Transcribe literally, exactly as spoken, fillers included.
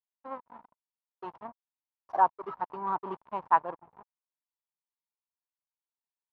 हुँ, हुँ। ठीक है और आपको दिखाती हूँ वहाँ पे लिखा है सागर घाट।